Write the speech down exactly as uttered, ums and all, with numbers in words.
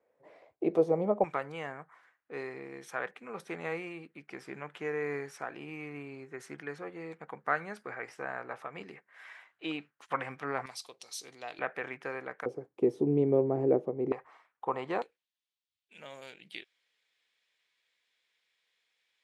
Y pues la misma compañía, ¿no? Eh, saber que no los tiene ahí y que si no quiere salir y decirles, oye, ¿me acompañas? Pues ahí está la familia. Y, por ejemplo, las mascotas, eh, la, la perrita de la casa, que es un miembro más de la familia. Con ella, no, yo-